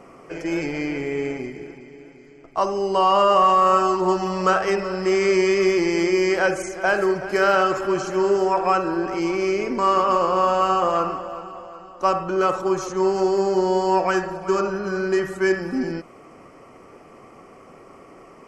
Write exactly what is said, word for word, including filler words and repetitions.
اللهم إني أسألك خشوع الإيمان قبل خشوع الذل في النار.